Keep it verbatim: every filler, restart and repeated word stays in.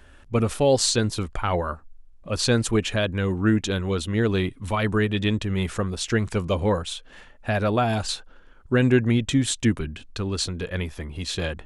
but a false sense of power, a sense which had no root and was merely vibrated into me from the strength of the horse, had, alas, rendered me too stupid to listen to anything he said.